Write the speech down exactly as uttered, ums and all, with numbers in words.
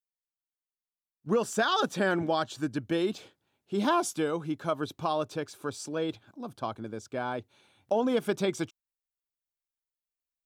Will Salatin watch the debate? He has to. He covers politics for Slate. I love talking to this guy. Only if it takes a